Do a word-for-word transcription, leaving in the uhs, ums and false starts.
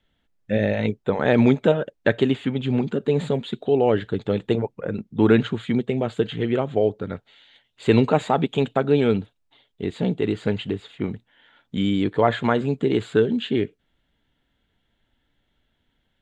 É, então, é muita, é aquele filme de muita tensão psicológica. Então, ele tem, é, durante o filme tem bastante reviravolta, né? Você nunca sabe quem que tá ganhando. Esse é o interessante desse filme. E o que eu acho mais interessante,